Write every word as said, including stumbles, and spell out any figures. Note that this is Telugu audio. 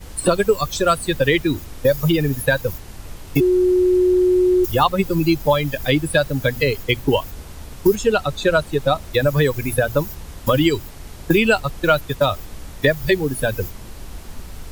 సగటు అక్షరాస్యత రేటు డెబ్బై ఎనిమిది శాతం, యాభై తొమ్మిది పాయింట్ ఐదు శాతం కంటే ఎక్కువ. పురుషుల అక్షరాస్యత ఎనభై ఒకటి శాతం మరియు స్త్రీల అక్షరాస్యత డెబ్బై మూడు శాతం.